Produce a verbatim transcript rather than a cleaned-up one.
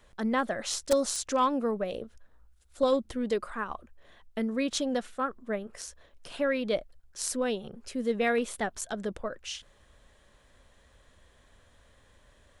Another, still stronger wave flowed through the crowd, and reaching the front ranks, carried it, swaying, to the very steps of the porch.